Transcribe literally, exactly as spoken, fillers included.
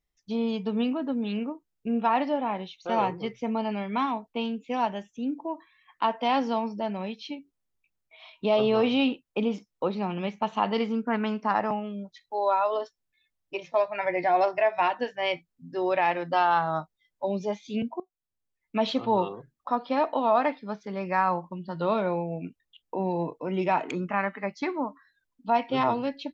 de domingo a domingo, em vários horários. Tipo, sei lá, dia Caramba. de semana normal tem, sei lá, das cinco até as onze da noite. E aí Aham. hoje eles, hoje não, no mês passado eles implementaram, tipo, aulas, eles colocam, na verdade, aulas gravadas, né, do horário da onze às cinco, mas, tipo, Aham. qualquer hora que você ligar o computador ou, ou, ou ligar, entrar no aplicativo, vai ter Aham. aula, tipo,